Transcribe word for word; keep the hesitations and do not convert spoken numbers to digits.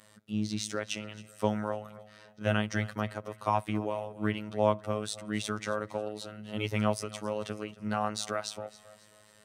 easy stretching and foam rolling. Then I drink my cup of coffee while reading blog posts, research articles, and anything else that's relatively non-stressful.